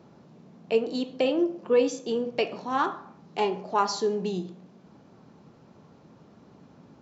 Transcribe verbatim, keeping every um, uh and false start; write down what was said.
Eng Yee Peng Grace Yin Peck Ha and Kwa Soon Bee